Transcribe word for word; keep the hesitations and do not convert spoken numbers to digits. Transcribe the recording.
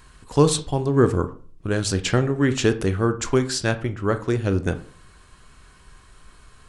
close upon the river, but as they turned to reach it, they heard twigs snapping directly ahead of them.